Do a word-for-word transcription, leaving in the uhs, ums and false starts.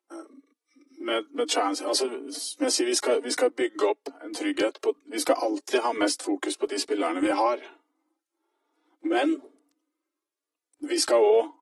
med, med trans, altså, som jeg sier, vi skal, vi skal bygge opp en trygghet på, vi skal alltid ha mest fokus på de spillerne vi har. Men vi skal også